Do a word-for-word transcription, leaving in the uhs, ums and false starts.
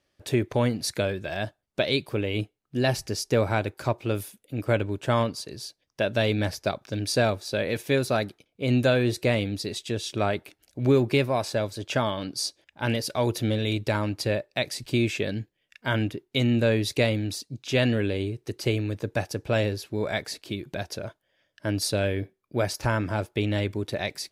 two points go there. But equally, Leicester still had a couple of incredible chances that they messed up themselves. So it feels like in those games, it's just like we'll give ourselves a chance and it's ultimately down to execution. And in those games, generally, the team with the better players will execute better. And so West Ham have been able to execute